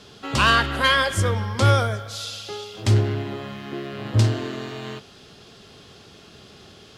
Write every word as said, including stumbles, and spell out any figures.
I cried so much.